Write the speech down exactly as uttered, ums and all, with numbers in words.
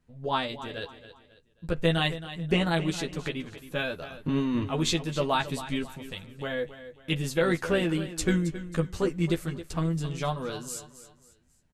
why it did it. But then I then I wish it took it even further. Mm. I wish it did the Life is Beautiful thing, where it is very clearly two completely different tones and genres,